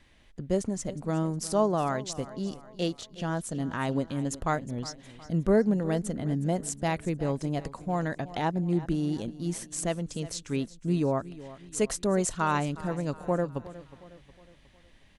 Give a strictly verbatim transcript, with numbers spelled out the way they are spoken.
The business had grown so large that E H Johnson and I went in as partners, and Bergman rented an immense factory building at the corner of Avenue B and East seventeenth Street, New York, six stories high and covering a quarter of a